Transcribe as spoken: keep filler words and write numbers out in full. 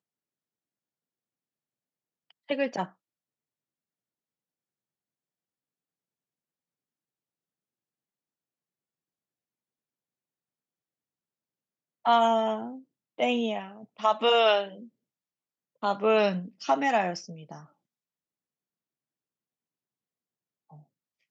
세 글자. 아 땡이야. 답은 답은 카메라였습니다. 어.